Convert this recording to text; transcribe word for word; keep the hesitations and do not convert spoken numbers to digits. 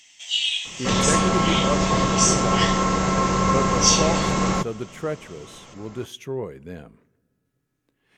The integrity of them will die, but the falseness of the treacherous will destroy them.